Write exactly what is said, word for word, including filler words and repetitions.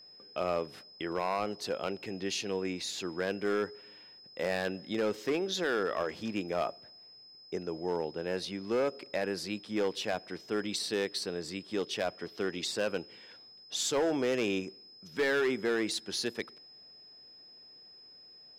of Iran to unconditionally surrender. And, you know, things are, are heating up in the world. And as you look at Ezekiel chapter thirty-six and Ezekiel chapter thirty-seven, so many very, very specific